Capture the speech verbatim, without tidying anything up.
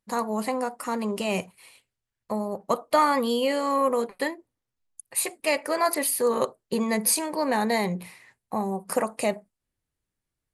다고 생각하는 게, 어, 어떠한 이유로든 쉽게 끊어질 수 있는 친구면은, 어, 그렇게